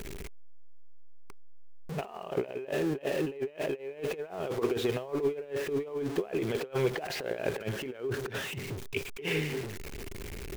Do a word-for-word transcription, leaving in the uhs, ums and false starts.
No, la, la, la, la, idea, la idea es quedarme, porque si no lo hubiera estudiado virtual y me quedo en mi casa tranquila, a gusto.